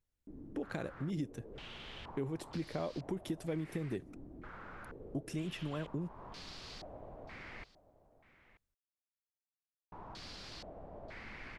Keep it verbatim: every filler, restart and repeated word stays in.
Pô, cara, me irrita. Eu vou te explicar o porquê, tu vai me entender. O cliente não é um...